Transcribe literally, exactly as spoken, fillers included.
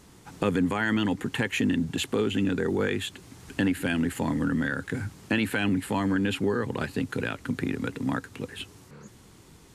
of environmental protection in disposing of their waste, any family farmer in America, any family farmer in this world, I think, could outcompete them at the marketplace.